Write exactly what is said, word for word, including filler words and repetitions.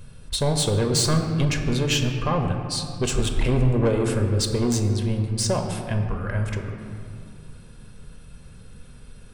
So also there was some interposition of Providence, which was paving the way for Vespasian's being himself emperor afterward.